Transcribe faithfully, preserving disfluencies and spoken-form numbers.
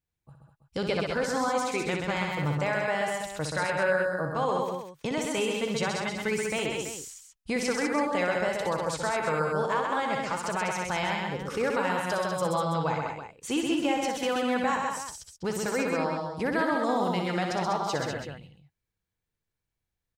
You'll get a personalized treatment plan from a therapist, prescriber, or both in a safe and judgment-free space. Your Cerebral therapist or prescriber will outline a customized plan with clear milestones along the way, so you can get to feeling your best. With Cerebral, you're not alone in your mental health journey.